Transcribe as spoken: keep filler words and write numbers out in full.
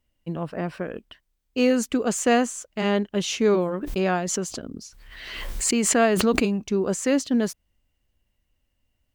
of effort is to assess and assure A I systems. CISA is looking to assist and assist